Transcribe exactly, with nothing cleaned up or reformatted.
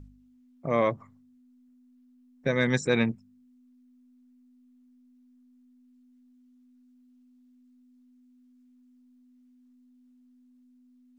اه تمام، اسأل انت.